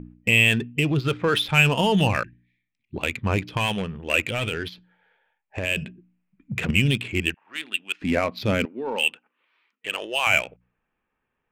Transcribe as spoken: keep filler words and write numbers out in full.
And it was the first time Omar, like Mike Tomlin, like others, had communicated really with the outside world in a while.